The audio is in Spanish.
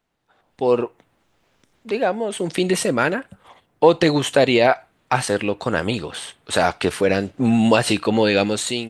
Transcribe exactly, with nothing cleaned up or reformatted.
por, digamos, un fin de semana? ¿O te gustaría hacerlo con amigos? O sea, que fueran mm, así como, digamos,